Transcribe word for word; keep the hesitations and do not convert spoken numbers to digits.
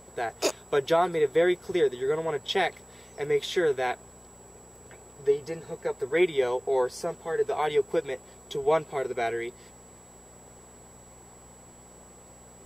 that. But John made it very clear that you're going to want to check and make sure that they didn't hook up the radio or some part of the audio equipment to one part of the battery.